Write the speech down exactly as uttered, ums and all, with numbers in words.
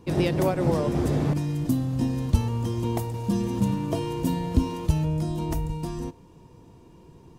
of the underwater world.